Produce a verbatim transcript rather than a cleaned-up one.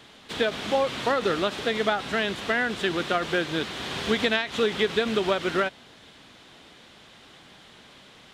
Step further, let's think about transparency with our business. We can actually give them the web address.